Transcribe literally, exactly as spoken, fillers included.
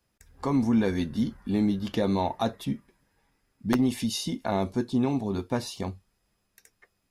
Comme vous l'avez dit, les médicaments A T U bénéficient à un petit nombre de patients.